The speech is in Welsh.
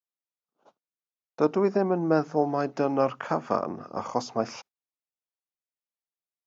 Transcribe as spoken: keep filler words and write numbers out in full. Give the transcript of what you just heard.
Dydw i ddim yn meddwl mai dyna'r cyfan, achos mae llawer